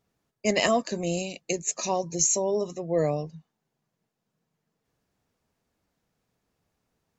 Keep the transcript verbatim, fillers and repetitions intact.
In alchemy, it's called the soul of the world.